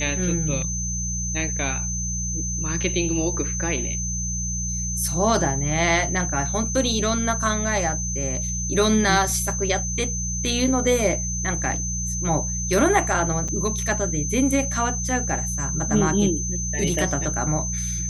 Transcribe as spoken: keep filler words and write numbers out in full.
いや、うちょっと、ん。なんか、マーケティングも奥深いね。そうだね。なんか本当にいろんな考えあって、いろんうん、な施策やってっていうので、なんかもう世の中の動き方で全然変わっちゃうからさ、またうん、マーケティング、うん。確か売り方に確かに。とかも。